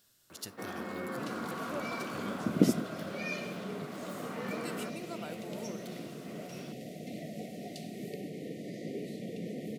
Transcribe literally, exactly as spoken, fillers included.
미쳤다라는 그런 얘기가 있습니다. 근데 비빔가 말고